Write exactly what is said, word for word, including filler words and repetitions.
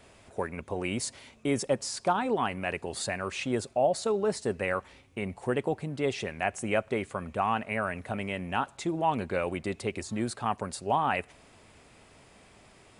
according to police, is at Skyline Medical Center. She is also listed there in critical condition. That's the update from Don Aaron coming in not too long ago. We did take his news conference live.